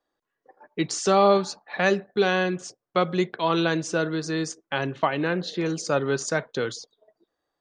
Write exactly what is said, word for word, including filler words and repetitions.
It serves health plans, public online services, and financial service sectors.